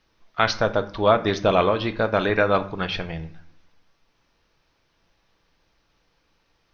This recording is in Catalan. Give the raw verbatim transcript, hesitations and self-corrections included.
Ha estat actuar des de la lògica de l'era del coneixement.